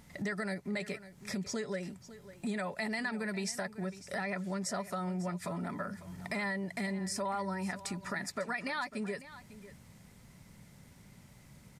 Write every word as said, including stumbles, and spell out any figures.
they're going to make it completely, you know, and then I'm going to be stuck with, I have one cell phone, one phone number, and, and so I'll only have two prints. But right now I can get